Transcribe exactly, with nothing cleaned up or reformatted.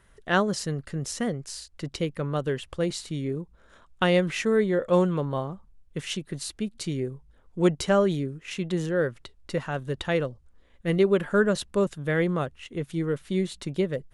Allison consents to take a mother's place to you. I am sure your own mamma, if she could speak to you, would tell you she deserved to have the title, and it would hurt us both very much if you refused to give it.